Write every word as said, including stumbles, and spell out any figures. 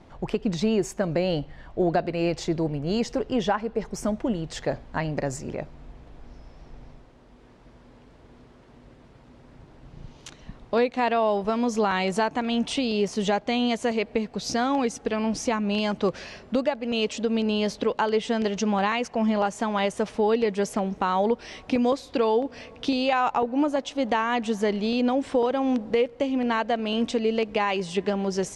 O que, que diz também o gabinete do ministro e já a repercussão política aí em Brasília? Oi, Carol, vamos lá, exatamente isso, já tem essa repercussão, esse pronunciamento do gabinete do ministro Alexandre de Moraes com relação a essa folha de São Paulo, que mostrou que algumas atividades ali não foram determinadamente ali legais, digamos assim.